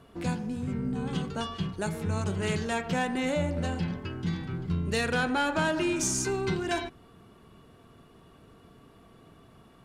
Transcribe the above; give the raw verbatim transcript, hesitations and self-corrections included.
Caminaba la flor de la canela, derramaba lisura